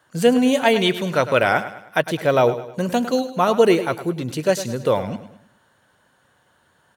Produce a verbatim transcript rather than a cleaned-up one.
जोंनि आयनि फुंखाफोरा आथिखालाव नोंथांखौ माबोरै आखु दिन्थिगासिनो दं?